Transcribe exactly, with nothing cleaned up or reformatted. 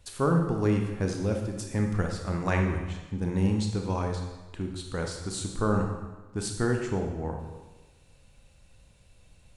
Firm belief has left its impress on language and the names devised to express the supernal, the spiritual world.